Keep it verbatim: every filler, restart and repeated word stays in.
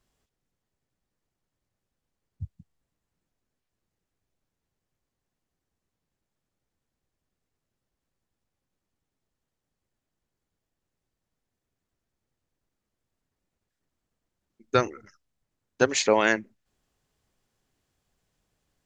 ده ده مش روقان.